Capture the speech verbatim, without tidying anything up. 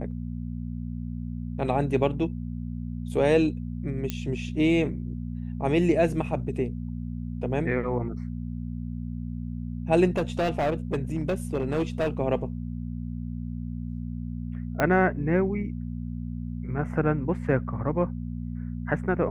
حاجة. انا عندي برضو سؤال مش مش ايه، عامل لي ازمه حبتين. تمام. ايه هو مثلا؟ هل انت هتشتغل في عربية بنزين بس ولا ناوي تشتغل كهرباء؟ انا ناوي مثلا، بص، هي الكهرباء حاسس انها تبقى